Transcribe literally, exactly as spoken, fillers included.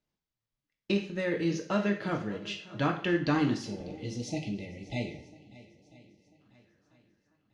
If there is other coverage, Doctor Dinosaur is a secondary payer.